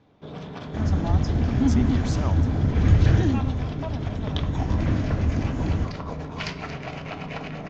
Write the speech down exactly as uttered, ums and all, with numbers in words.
That's a monster. See for yourself.